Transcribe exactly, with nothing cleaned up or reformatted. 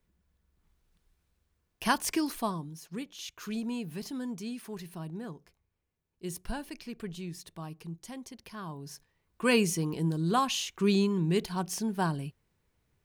Catskill Farms' rich, creamy, vitamin D fortified milk is perfectly produced by contented cows grazing in the lush, green mid-Hudson Valley.